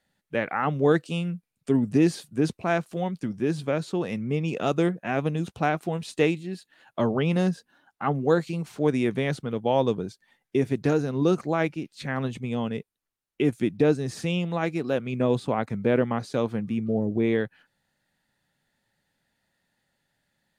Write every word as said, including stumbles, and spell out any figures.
that I'm working through this this platform, through this vessel, and many other avenues, platforms, stages, arenas. I'm working for the advancement of all of us. If it doesn't look like it, challenge me on it. If it doesn't seem like it, let me know so I can better myself and be more aware.